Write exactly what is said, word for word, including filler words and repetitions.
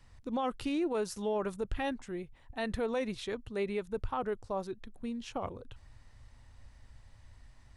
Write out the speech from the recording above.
The Marquis was Lord of the Pantry, and her ladyship Lady of the Powder-Closet to Queen Charlotte.